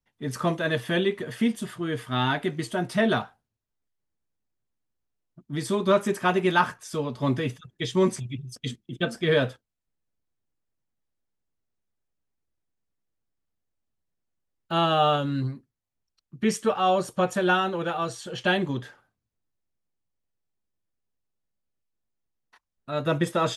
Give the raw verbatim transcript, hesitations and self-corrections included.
Jetzt kommt eine völlig viel zu frühe Frage. Bist du ein Teller? Wieso? Du hast jetzt gerade gelacht so drunter. Ich habe geschmunzelt. Ich, ich habe es gehört. Ähm, Bist du aus Porzellan oder aus Steingut? Äh, dann bist du aus